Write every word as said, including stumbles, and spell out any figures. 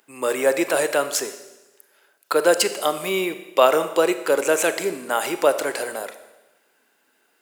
मर्यादित आहेत आमचे. कदाचित आम्ही पारंपरिक कर्जासाठी नाही पात्र ठरणार.